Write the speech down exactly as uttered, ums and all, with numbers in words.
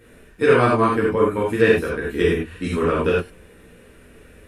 Eravamo anche un po' in confidenza perché Igor